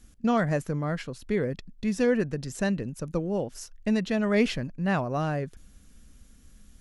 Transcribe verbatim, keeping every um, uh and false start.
Nor has the martial spirit deserted the descendants of the wolves in the generation now alive.